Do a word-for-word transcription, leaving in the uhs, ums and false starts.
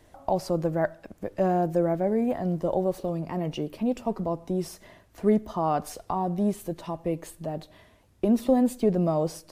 Also the, uh, the reverie and the overflowing energy. Can you talk about these three parts? Are these the topics that influenced you the most